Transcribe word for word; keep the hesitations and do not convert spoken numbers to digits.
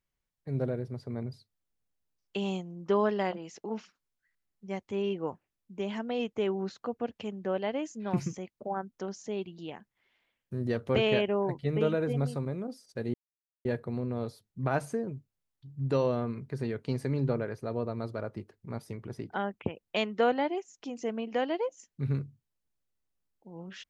en dólares más o menos. En dólares, uf, ya te digo, déjame y te busco porque en dólares no sé cuánto sería, Ya, porque pero aquí en dólares veinte más o mil, menos sería como unos base, do, um, qué sé yo, quince mil dólares, la boda más baratita, más simplecita. ok, en dólares, quince mil dólares, Ujú.